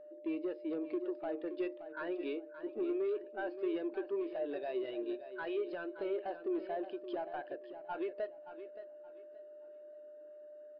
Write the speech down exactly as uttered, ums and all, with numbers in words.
Tejas M Q to fighter jet आएंगे उनमें अस्त्र एम क्यू टू मिसाइल लगाई जाएंगी। आइए जानते हैं अस्त्र मिसाइल की क्या ताकत है। अभी तक अभी तक